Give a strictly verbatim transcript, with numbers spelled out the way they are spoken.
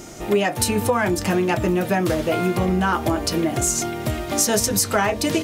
We have two forums coming up in November that you will not want to miss. So subscribe to the